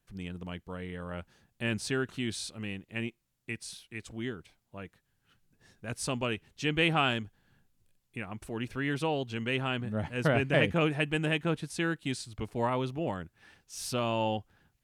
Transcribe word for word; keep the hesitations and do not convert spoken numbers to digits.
from the end of the Mike Brey era. And Syracuse, I mean, any it's it's weird. Like, that's somebody. Jim Boeheim, you know, I'm forty-three years old. Jim Boeheim right, has right. been the head coach, had been the head coach at Syracuse since before I was born. So